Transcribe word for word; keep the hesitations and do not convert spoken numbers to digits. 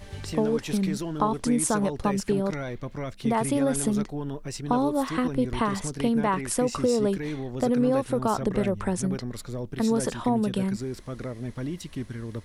Sienovические often sung at Plumfield. And as he listened, all the happy past came back so clearly that Emil forgot the bitter present and was at home again.